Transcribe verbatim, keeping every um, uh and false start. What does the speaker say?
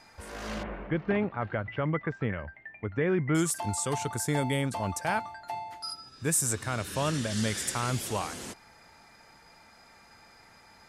Good thing I've got Chumba Casino. With daily boosts and social casino games on tap, this is the kind of fun that makes time fly.